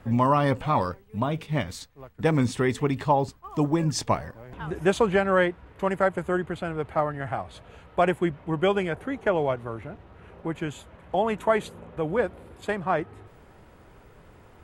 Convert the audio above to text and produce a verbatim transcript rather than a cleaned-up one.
Mariah Power, Mike Hess, demonstrates what he calls the Windspire. This will generate twenty-five to thirty percent of the power in your house. But if we, we're building a three kilowatt version, which is only twice the width, same height,